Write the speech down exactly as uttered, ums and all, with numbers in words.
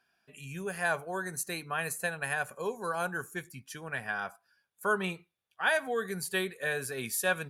You have Oregon State minus ten and a half, over under fifty-two and a half. For me, I have Oregon State as a seven